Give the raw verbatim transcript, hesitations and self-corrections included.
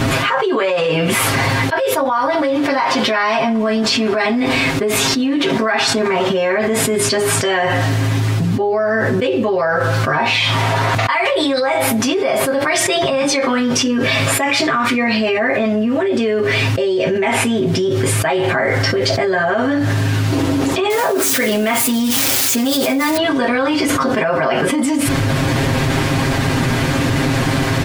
Happy waves. Okay, so while I'm waiting for that to dry, I'm going to run this huge brush through my hair. This is just a bore, big bore brush. Alrighty, let's do this. So the first thing is you're going to section off your hair, and you want to do a messy, deep side part, which I love. And that looks pretty messy to me. And then you literally just clip it over like this. It's just